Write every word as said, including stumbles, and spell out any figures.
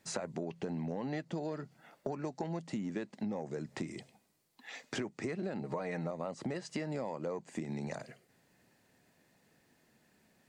båten Monitor och lokomotivet Novelty. Propellen var en av hans mest geniala uppfinningar.